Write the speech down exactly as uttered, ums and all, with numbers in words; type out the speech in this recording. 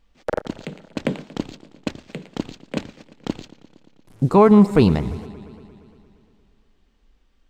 Gordon Freeman.